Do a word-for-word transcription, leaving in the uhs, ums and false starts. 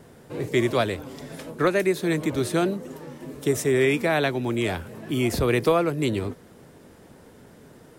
espirituales. Rotary es una institución que se dedica a la comunidad y sobre todo a los niños.